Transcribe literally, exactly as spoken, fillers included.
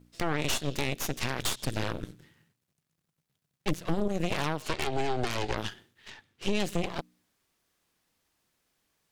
duration dates attached to them. It's only the Alpha and the Omega. He is the